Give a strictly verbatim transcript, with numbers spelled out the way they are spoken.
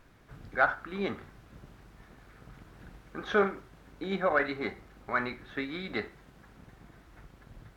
garplien nsum ihoridi wanik suyide